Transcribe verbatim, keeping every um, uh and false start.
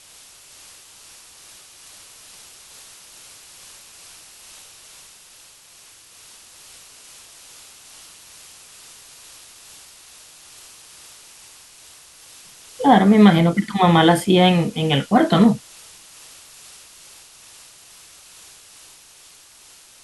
Claro, me imagino que tu mamá la hacía en, en el cuarto, ¿no?